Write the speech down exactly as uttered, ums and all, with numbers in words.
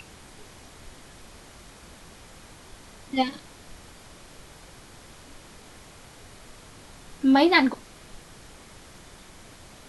Dạ. Mấy dàn